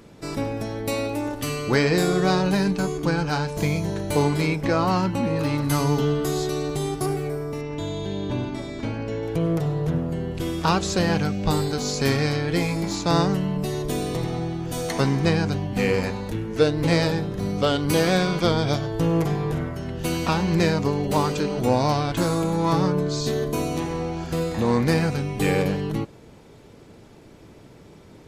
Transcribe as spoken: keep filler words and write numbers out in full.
Where I'll end up, well, I think only God really knows. I've sat upon the setting sun, but never, never, never, never, I never wanted water once, no, never, never.